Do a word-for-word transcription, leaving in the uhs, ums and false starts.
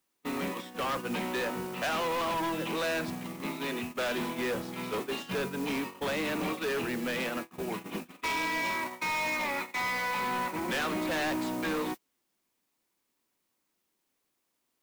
We were starving to death. How long it lasted was anybody's guess. So they said the new plan was every man according to the Now the tax bills